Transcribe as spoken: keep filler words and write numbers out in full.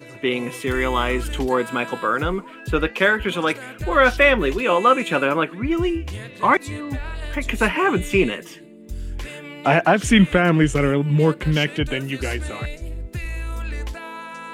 being serialized towards Michael Burnham. So the characters are like, we're a family, we all love each other. I'm like, really? Are you? Because I haven't seen it. I, I've seen families that are more connected than you guys are.